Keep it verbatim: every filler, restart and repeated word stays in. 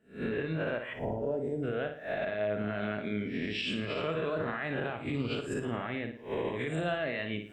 مش مش شرط وقت معين نلعب فيه، مش شرط اسم معين وجبنا يعني